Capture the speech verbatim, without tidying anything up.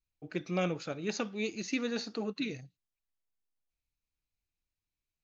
वो कितना नुकसान ये सब ये इसी वजह से तो होती है।